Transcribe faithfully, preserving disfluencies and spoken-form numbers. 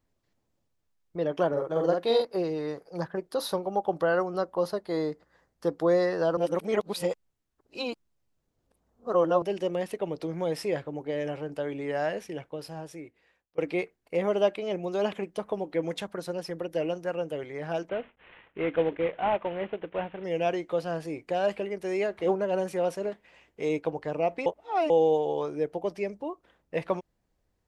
Mira, claro, la verdad que eh, las criptos son como comprar una cosa que te puede dar un micro, puse, y por un lado del tema este, como tú mismo decías, como que de las rentabilidades y las cosas así. Porque es verdad que en el mundo de las criptos como que muchas personas siempre te hablan de rentabilidades altas y como que, ah, con esto te puedes hacer millonario y cosas así. Cada vez que alguien te diga que una ganancia va a ser eh, como que rápido o de poco tiempo, es como